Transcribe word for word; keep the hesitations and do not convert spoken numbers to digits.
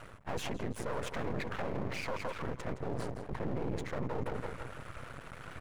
As she did so, a strange crane shot off from the temples. Her knees trembled.